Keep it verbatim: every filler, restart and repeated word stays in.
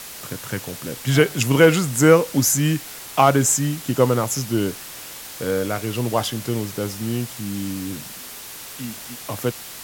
Très, très complet. Puis je, je voudrais juste dire aussi Odyssey, qui est comme un artiste de euh, la région de Washington aux États-Unis, qui, il, il, en fait,